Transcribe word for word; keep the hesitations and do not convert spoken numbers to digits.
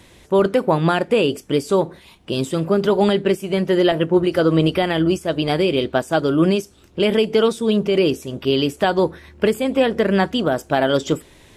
Porte Juan Marte expresó que en su encuentro con el presidente de la República Dominicana, Luis Abinader, el pasado lunes, le reiteró su interés en que el Estado presente alternativas para los choferes